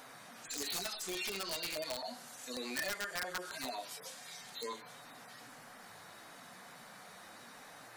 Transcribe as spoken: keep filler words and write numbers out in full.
As it's not pushing the money at all, it will never ever come out. So